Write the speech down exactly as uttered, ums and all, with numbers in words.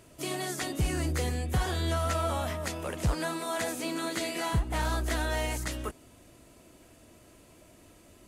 Tiene sentido intentarlo, porque un amor así no llega otra vez.